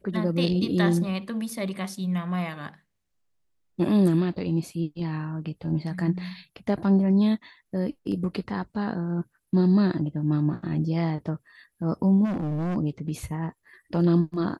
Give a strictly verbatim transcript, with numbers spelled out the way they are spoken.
Aku juga Nanti di beliin. tasnya itu bisa dikasih nama ya, Kak? Mm-mm, nama atau inisial gitu. Misalkan Hmm. kita panggilnya eh, ibu kita apa, eh, mama gitu, mama aja atau eh, umu umu gitu bisa. Atau nama